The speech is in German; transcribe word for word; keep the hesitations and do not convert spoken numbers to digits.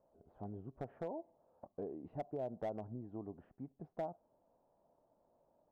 es war eine super Show. Ich habe ja da noch nie Solo gespielt bis da.